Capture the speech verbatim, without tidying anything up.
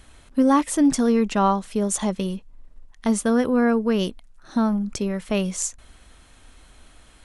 Relax until your jaw feels heavy, as though it were a weight hung to your face.